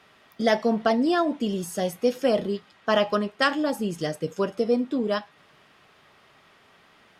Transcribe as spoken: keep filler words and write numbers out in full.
La compañía utiliza este ferry para conectar las islas de Fuerteventura